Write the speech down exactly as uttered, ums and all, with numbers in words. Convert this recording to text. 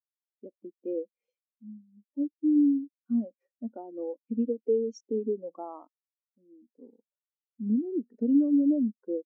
やっていて、うん、最近、はい、なんかあの、ヘビロテしているのが、うんと、胸肉、鶏の胸肉